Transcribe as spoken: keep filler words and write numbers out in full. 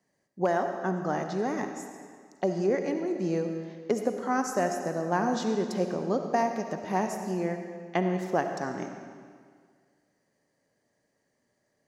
Well, I'm glad you asked. A year in review is the process that allows you to take a look back at the past year and reflect on it.